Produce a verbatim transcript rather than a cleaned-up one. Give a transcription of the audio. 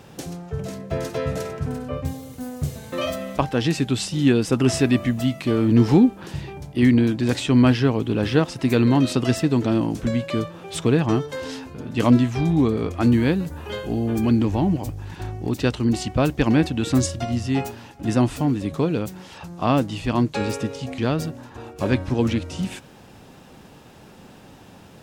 Partager, c'est aussi euh, s'adresser à des publics euh, nouveaux. Et une des actions majeures de l'A G E R, c'est également de s'adresser donc au public euh, scolaire, hein, euh, des rendez-vous euh, annuels au mois de novembre au théâtre municipal permettent de sensibiliser les enfants des écoles à différentes esthétiques jazz avec pour objectif